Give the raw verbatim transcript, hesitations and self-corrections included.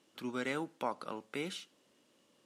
Trobareu poc el peix